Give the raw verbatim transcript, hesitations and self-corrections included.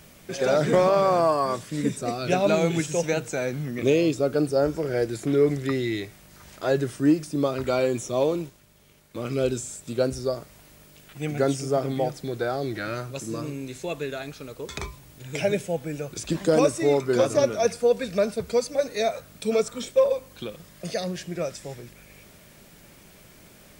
Ja, viel gezahlt. Ja, blaue muss es wert sein. Genau. Nee, ich sag ganz einfach, ey, das sind irgendwie alte Freaks, die machen geilen Sound, machen halt das, die ganze Sache. Die ganze Sache macht's modern, gell? Was die sind die Vorbilder eigentlich schon der Gruppe? Keine Vorbilder. Es gibt keine Kossi, Vorbilder. Kossi hat als Vorbild Manfred Kossmann, er Thomas Guschbauer. Klar. Ich Armin Schmitter als Vorbild.